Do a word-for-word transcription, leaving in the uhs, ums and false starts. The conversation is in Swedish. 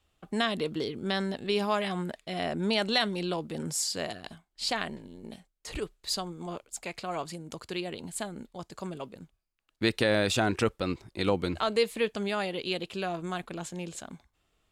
när det blir. Men vi har en eh, medlem i lobbyns eh, kärntrupp som ska klara av sin doktorering. Sen återkommer lobbyn. Vilka är kärntruppen i lobbyn? Ja, det är förutom jag är det Erik Löfmark och Lasse Nilsson.